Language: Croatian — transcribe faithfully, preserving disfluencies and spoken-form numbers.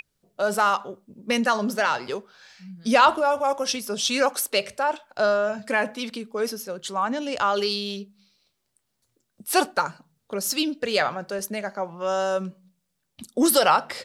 za mentalnom zdravlju. Mm-hmm. Jako, jako, jako širok spektar uh, kreativki koji su se učlanili, ali crta kroz svim prijavama, to jest nekakav uh, uzorak